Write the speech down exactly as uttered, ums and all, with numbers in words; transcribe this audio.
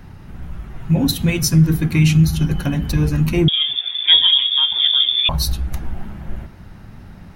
Most made simplifications to the connectors and cables, but cost.